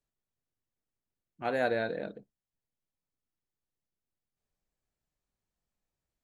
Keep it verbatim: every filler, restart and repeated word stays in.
अरे अरे अरे अरे।